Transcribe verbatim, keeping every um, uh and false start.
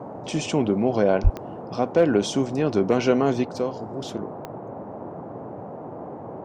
Constitution de Montréal rappelle le souvenir de Benjamin Victor Rousselot.